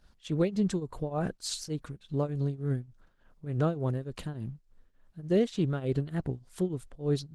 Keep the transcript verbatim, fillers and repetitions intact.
She went into a quiet, secret, lonely room, where no one ever came, and there she made an apple full of poison.